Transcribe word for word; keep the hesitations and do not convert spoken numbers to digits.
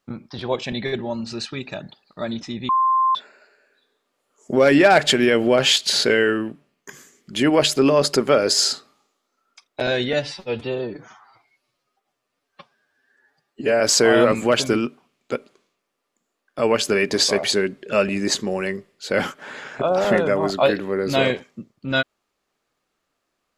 Mm, Did you watch any good ones this weekend or any T V? Well, yeah, actually, I've watched. So, do you watch The Last of Us? Uh, yes, I do. Yeah, so I've Um, watched can, the, the I watched the latest sorry. episode early this morning. So, I think Oh, that right. was a I good one as well. no, no.